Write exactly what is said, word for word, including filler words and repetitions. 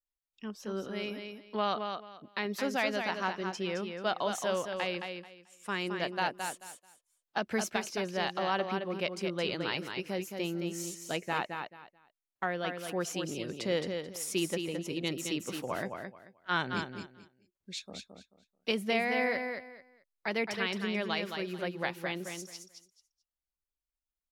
Absolutely. Absolutely. Well, well, I'm so I'm sorry so that sorry that, that happened to you, you but also, also I, I find that that's, that that's a perspective, perspective that, that a lot of people, people get too late in life because, because things, things like that, like that are like, are like forcing, forcing you to, to see the things that you didn't see before. before. Um, um, sure. Is there, are there times, are there times in your life where you've like referenced